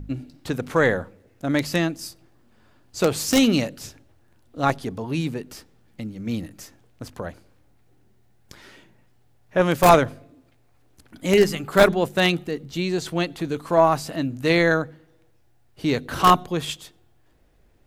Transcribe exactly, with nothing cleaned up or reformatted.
to the prayer. That makes sense? So sing it like you believe it and you mean it. Let's pray. Heavenly Father, it is incredible to think that Jesus went to the cross and there he accomplished